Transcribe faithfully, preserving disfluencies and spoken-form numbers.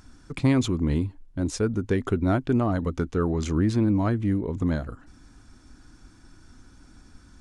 shook hands with me, and said that they could not deny but that there was reason in my view of the matter.